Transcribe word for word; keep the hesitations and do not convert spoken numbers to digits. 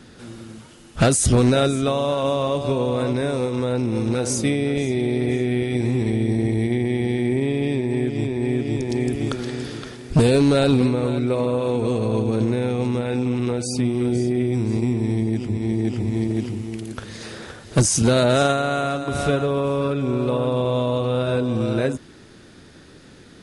حسبنا الله ونعم النصير نعم المولى ونعم النصير أستغفر الله الذي